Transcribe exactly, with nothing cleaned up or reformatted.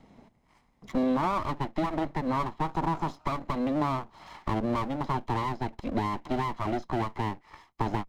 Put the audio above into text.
No, efectivamente no, los Fuertes Rojos están también a, a las mismas autoridades de aquí, de aquí de Jalisco, ya que pues de